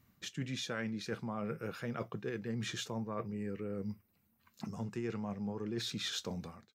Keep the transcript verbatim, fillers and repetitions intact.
studies zijn die zeg maar uh, geen academische standaard meer uh, hanteren, maar een moralistische standaard.